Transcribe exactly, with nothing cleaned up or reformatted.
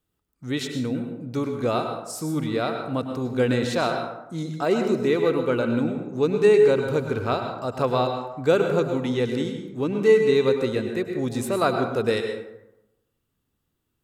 ವಿಷ್ಣು, ದುರ್ಗಾ, ಸೂರ್ಯ ಮತ್ತು ಗಣೇಶ ಈ ಐದು ದೇವರುಗಳನ್ನು ಒಂದೇ ಗರ್ಭಗೃಹ ಅಥವಾ ಗರ್ಭಗುಡಿಯಲ್ಲಿ ಒಂದೇ ದೇವತೆಯಂತೆ ಪೂಜಿಸಲಾಗುತ್ತದೆ.